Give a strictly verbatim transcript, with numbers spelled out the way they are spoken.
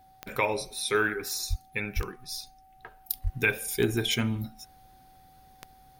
that cause serious injuries. The physician